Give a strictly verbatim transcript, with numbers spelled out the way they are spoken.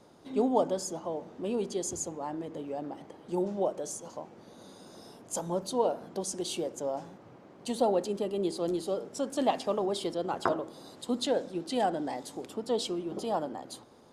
有我的时候，没有一件事是完美的、圆满的。有我的时候，怎么做都是个选择。就算我今天跟你说，你说这这两条路我选择哪条路？从这有这样的难处，从这修有这样的难处。